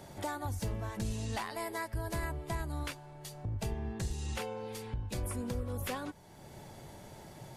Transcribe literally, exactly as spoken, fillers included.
たのそばにいられなくなったのいつもの散歩